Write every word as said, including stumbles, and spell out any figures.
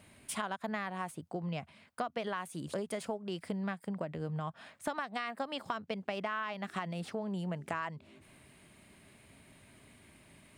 ชาวลัคนาราศีกุมเนี่ยก็เป็นราศีเอ้ยจะโชคดีขึ้นมากขึ้นกว่าเดิมเนาะสมัครงานก็มีความเป็นไปได้นะคะในช่วงนี้เหมือนกัน